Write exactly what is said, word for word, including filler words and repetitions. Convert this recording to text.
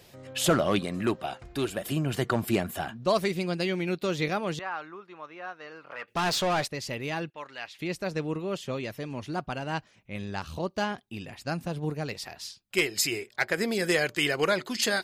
Solo hoy en Lupa, tus vecinos de confianza. doce y cincuenta y un minutos, llegamos ya al último día del repaso a este serial por las fiestas de Burgos. Hoy hacemos la parada en la jota y las danzas burgalesas. Que el S I E, Academia de Arte y Laboral Cuxa,